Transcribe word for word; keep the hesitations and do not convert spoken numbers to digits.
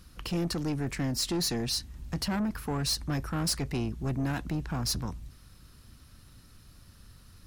cantilever transducers, atomic force microscopy would not be possible.